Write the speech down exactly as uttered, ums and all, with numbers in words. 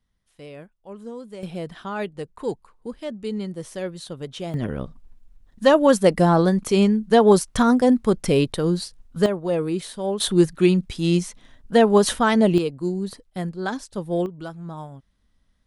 Fair, although they had hired the cook who had been in the service of a general. There was the galantine, there was tongue and potatoes, there were rissoles with green peas, there was finally a goose, and last of all blancmange.